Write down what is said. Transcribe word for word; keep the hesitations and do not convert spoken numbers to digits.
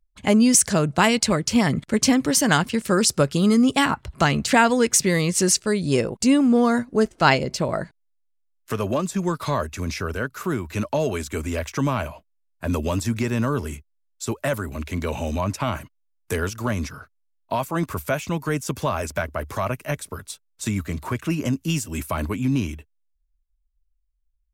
And use code Viator ten for ten percent off your first booking in the app. Find travel experiences for you. Do more with Viator. For the ones who work hard to ensure their crew can always go the extra mile, and the ones who get in early so everyone can go home on time, there's Grainger, offering professional-grade supplies backed by product experts so you can quickly and easily find what you need.